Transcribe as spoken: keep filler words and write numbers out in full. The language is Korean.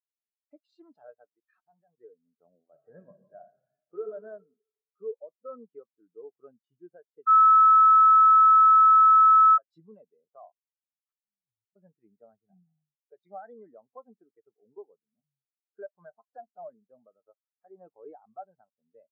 핵심 자회사들이 다 상장되어 있는 경우가 되는 겁니다. 그러면은 그 어떤 기업들도 그런 지주사채 지분에 대해서 십 퍼센트를 인정하지는 않아요. 그러니까 지금 할인율 영 퍼센트로 계속 온 거거든요. 플랫폼의 확장성을 인정받아서 할인을 거의 안 받은 상태인데